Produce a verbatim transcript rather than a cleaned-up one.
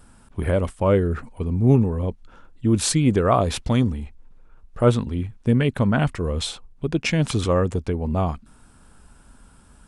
we had a fire or the moon were up, you would see their eyes plainly. Presently they may come after us, but the chances are that they will not.